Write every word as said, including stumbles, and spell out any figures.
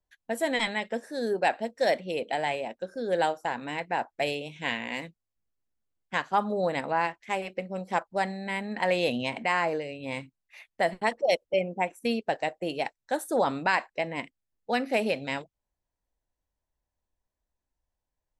เพราะฉะนั้นนะก็คือแบบถ้าเกิดเหตุอะไรอ่ะก็คือเราสามารถแบบไปหาหาข้อมูลนะว่าใครเป็นคนขับวันนั้นอะไรอย่างเงี้ยได้เลยไงแต่ถ้าเกิดเป็นแท็กซี่ปกติอ่ะก็สวมบัตรกันอ่ะอ้วนเคยเห็นไหม